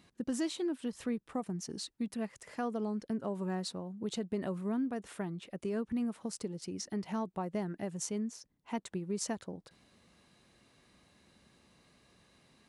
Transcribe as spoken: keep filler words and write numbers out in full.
The position of the three provinces, Utrecht, Gelderland and Overijssel, which had been overrun by the French at the opening of hostilities and held by them ever since, had to be resettled.